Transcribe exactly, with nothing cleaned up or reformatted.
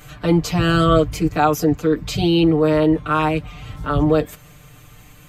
until two thousand thirteen when I um, went